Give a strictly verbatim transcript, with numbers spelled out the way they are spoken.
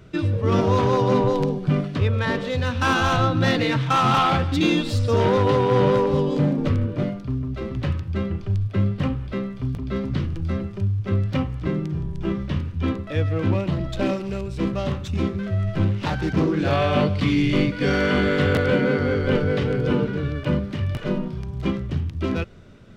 Broke. Imagine how many hearts you stole. Everyone in town knows about you. Happy-go-lucky girl.